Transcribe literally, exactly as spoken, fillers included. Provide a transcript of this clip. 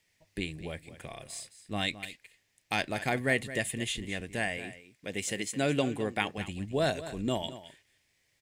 being working class. Like, I, like I read a definition the other day where they said it's no longer about whether you work or not.